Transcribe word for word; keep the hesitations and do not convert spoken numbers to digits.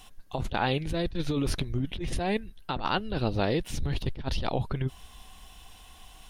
Auf der einen Seite soll es gemütlich sein, aber andererseits möchte Katja auch genügend